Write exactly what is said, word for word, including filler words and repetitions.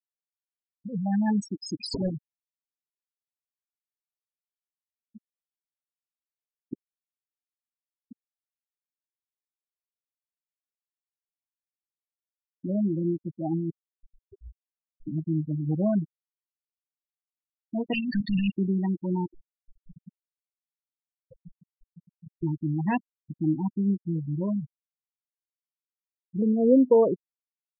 Jangan siksa. Dan dan kesan natin pagkaroon. Okay, pilihan ko na natin lahat at ang ating pagkaroon. Dan ngayon po,